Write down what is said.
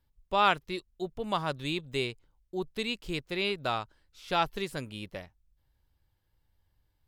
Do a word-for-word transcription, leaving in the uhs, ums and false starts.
भारती उपमहाद्वीप दे उत्तरी खेतरें दा शास्त्री संगीत ऐ।